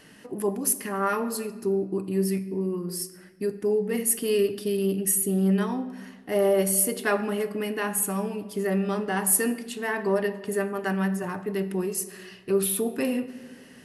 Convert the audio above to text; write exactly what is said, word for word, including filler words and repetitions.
Vou buscar os, YouTube, os, os YouTubers que, que ensinam. É, se você tiver alguma recomendação e quiser me mandar, sendo que tiver agora, quiser me mandar no WhatsApp depois, eu super